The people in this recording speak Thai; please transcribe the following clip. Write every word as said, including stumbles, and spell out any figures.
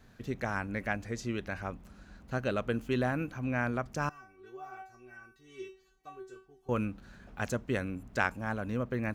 วิธีการในการใช้ชีวิตนะครับถ้าเกิดเราเป็นฟรีแลนซ์ทำงานรับจ้างหรือว่าทำงานที่ต้องไปเจอผู้คนอาจจะเปลี่ยนจากงานเหล่านี้มาเป็นงาน